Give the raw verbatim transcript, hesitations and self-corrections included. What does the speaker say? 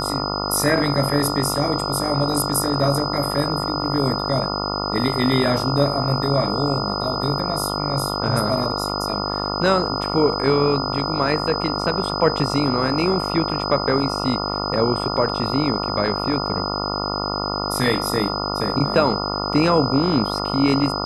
se servem café especial, e tipo assim, ah, uma das especialidades é o café no filtro V oito, cara. Ele, ele ajuda a manter o aroma e tal. Tem, tem umas, umas, umas Aham. paradas assim, sabe? Não, tipo, eu digo mais daquele. Sabe o suportezinho? Não é nem um filtro de papel em si, é o suportezinho que vai o filtro. Sei, sei, sei. Aham. Então, tem alguns que eles